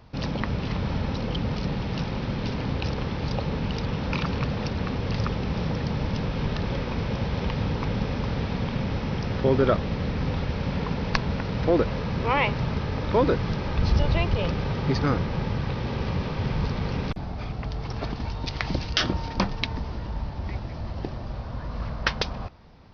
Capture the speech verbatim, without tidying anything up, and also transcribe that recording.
Hold it up. Hold it. Why? Hold it. Still drinking. He's not.